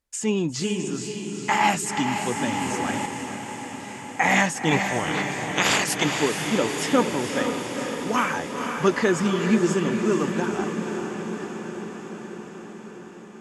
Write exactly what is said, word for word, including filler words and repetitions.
seen Jesus asking for things, like asking for it, asking for, you know, temporal things. Why? Because he, he was in the will of God.